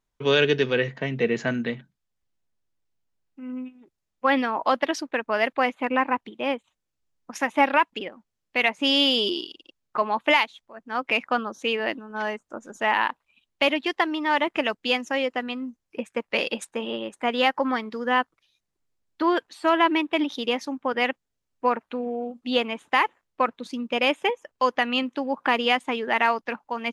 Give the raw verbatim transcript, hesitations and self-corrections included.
Poder que te parezca interesante. Mm, bueno, otro superpoder puede ser la rapidez, o sea, ser rápido, pero así como Flash, pues, ¿no? Que es conocido en uno de estos, o sea, pero yo también ahora que lo pienso, yo también este, pe- este, estaría como en duda. ¿Tú solamente elegirías un poder por tu bienestar, por tus intereses, o también tú buscarías ayudar a otros con